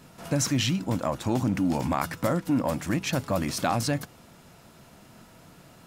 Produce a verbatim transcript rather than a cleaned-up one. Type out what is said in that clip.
Das Regie- und Autorenduo Mark Burton und Richard Golly Starsack